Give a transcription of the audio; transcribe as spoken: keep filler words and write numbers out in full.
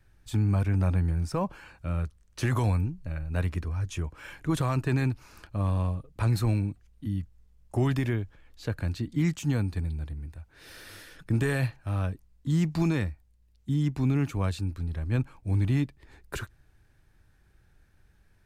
거짓말을 나누면서 어, 즐거운 날이기도 하죠. 그리고 저한테는 어, 방송 이 골디를 시작한 지 일 주년 되는 날입니다. 근데 아, 이분의 이분을 좋아하신 분이라면 오늘이 그렇게